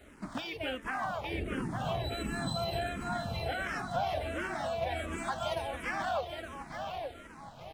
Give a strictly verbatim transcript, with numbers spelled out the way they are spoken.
Hebrew power. Hebrew power. Hebrew power.